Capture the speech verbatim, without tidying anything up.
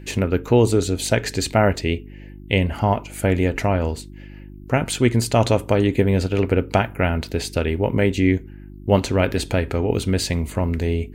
of the causes of sex disparity in heart failure trials. Perhaps we can start off by you giving us a little bit of background to this study. What made you want to write this paper? What was missing from the